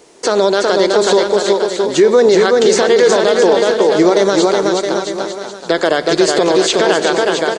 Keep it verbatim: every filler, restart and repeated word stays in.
さの中でこそ十分に発揮されるのだと言われました。だからキリストの力が